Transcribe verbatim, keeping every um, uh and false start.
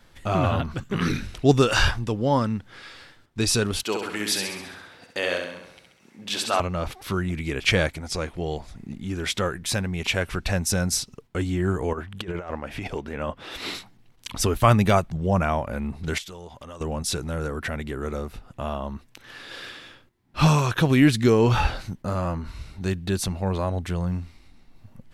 Um, well, the the one they said was still producing and just not enough for you to get a check. And it's like, well, either start sending me a check for ten cents a year or get it out of my field, you know? So we finally got one out, and there's still another one sitting there that we're trying to get rid of. Um, oh, a couple of years ago, um, they did some horizontal drilling